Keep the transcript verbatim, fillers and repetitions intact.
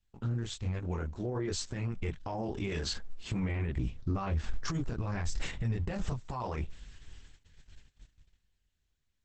understand what a glorious thing it all is. Humanity, life, truth at last, and the death of folly.